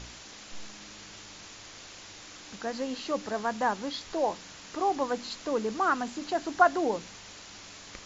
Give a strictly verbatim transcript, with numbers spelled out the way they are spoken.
Покажи еще провода. Вы что, пробовать что ли? Мама, сейчас упаду.